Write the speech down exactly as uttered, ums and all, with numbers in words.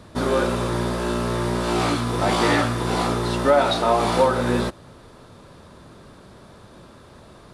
Do it. I can't stress how important it is